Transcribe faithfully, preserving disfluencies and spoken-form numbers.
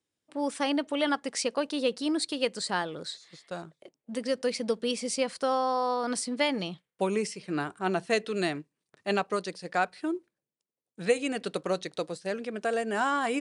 που θα είναι πολύ αναπτυξιακό και για εκείνους και για τους άλλους. Σωστά. Δεν ξέρω, το έχεις εντοπίσει εσύ αυτό να συμβαίνει? Πολύ συχνά. Αναθέτουν ένα project σε κάποιον, δεν γίνεται το project όπως θέλουν και μετά λένε «Α,